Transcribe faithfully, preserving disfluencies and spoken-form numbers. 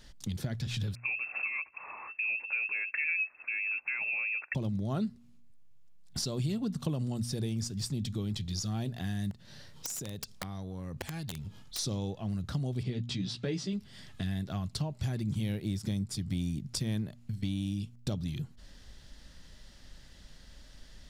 In fact, I should have column one. So here with the column one settings, I just need to go into design and set our padding. So I'm going to come over here to spacing, and our top padding here is going to be ten V W.